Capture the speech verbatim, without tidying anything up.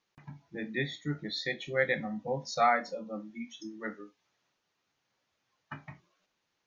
The district is situated on both sides of the Vechta River.